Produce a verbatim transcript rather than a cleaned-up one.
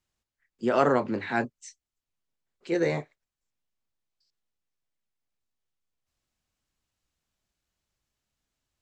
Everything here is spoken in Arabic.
يقرب من حد كده يعني.